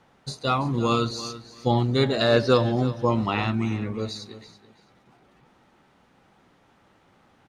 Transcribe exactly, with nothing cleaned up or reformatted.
Morristown was founded as a home for Miami University.